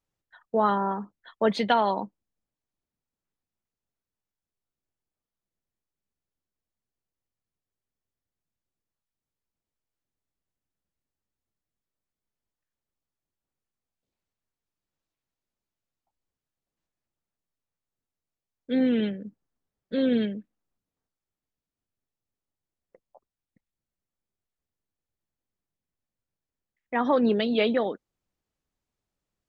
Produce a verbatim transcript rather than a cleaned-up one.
哇，我知道，嗯嗯然后你们也有